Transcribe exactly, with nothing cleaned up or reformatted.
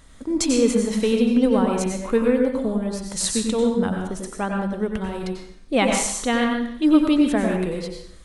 Sudden tears in the fading blue eyes and a quiver in the corners of the sweet old mouth as the grandmother replied, "Yes, Dan, you have been very good.